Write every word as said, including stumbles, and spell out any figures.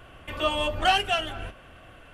तो प्रण कर